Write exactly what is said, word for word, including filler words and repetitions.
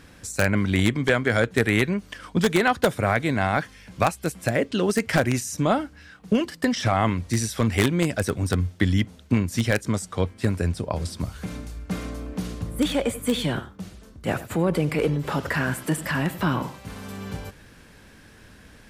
seinem Leben werden wir heute reden. Und wir gehen auch der Frage nach, was das zeitlose Charisma und den Charme dieses von Helmi, also unserem beliebten Sicherheitsmaskottchen, denn so ausmacht. Sicher ist sicher, der VordenkerInnen-Podcast des K f V.